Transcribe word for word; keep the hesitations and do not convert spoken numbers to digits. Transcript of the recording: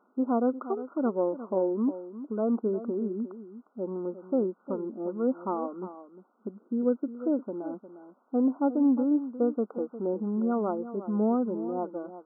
He had a comfortable home, plenty to eat, and was safe from every harm. But he was a prisoner, and having these visitors made him realize it more than ever.